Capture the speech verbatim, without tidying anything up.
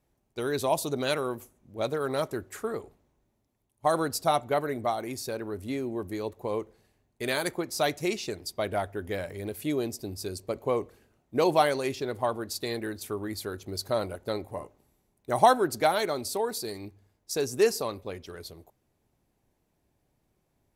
There is also the matter of whether or not they're true. Harvard's top governing body said a review revealed, quote, inadequate citations by Doctor Gay in a few instances, but, quote, no violation of Harvard's standards for research misconduct, unquote. Now, Harvard's guide on sourcing says this on plagiarism.